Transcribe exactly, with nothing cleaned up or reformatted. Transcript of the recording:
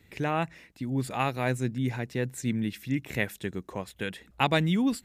Klar, die U S A-Reise, die hat ja ziemlich viel Kräfte gekostet. Aber News,